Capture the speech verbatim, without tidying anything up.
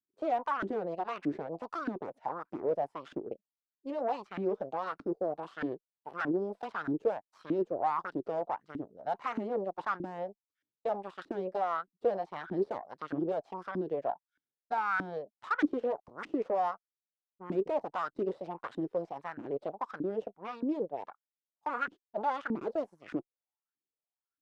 既然到了这样的一个位置上，你就更要把财啊把握在在手里。因为我以前有很多啊客户都是啊因为非常卷，企业主啊或者高管这种的，他是要么就不上班，要么就是像一个赚的钱很少的这种比较轻松的这种。那他们其实不是说没 get 到这个事情本身风险在哪里，只不过很多人是不愿意面对的，或者说很多人是麻醉自己说